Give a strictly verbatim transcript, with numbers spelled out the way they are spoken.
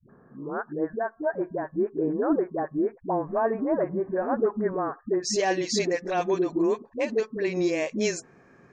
Les acteurs étatiques et non étatiques ont validé les différents documents. C'est à l'issue des travaux de groupe et de plénière. Ils